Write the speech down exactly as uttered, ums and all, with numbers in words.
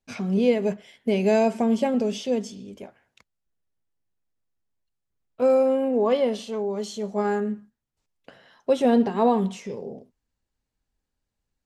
行业不哪个方向都涉及一点儿。嗯，我也是，我喜欢我喜欢打网球。